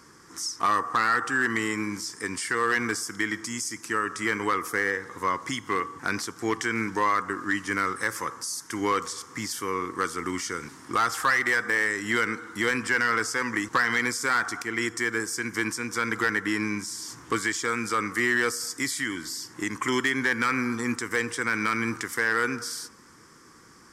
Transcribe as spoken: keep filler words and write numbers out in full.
Our priority remains ensuring the stability, security, and welfare of our people and supporting broad regional efforts towards peaceful resolution. Last Friday at the U N, U N General Assembly, Prime Minister articulated Saint Vincent and the Grenadines' positions on various issues, including the non-intervention and non-interference